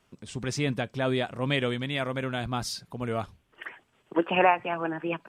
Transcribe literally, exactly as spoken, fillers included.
su presidenta, Claudia Romero. Bienvenida, Romero, una vez más. ¿Cómo le va? Muchas gracias, buenos días.